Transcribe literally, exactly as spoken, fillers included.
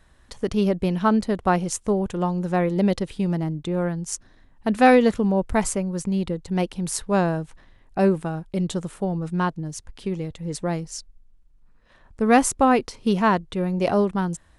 that he had been hunted by his thought along the very limit of human endurance, and very little more pressing was needed to make him swerve over into the form of madness peculiar to his race. The respite he had during the old man's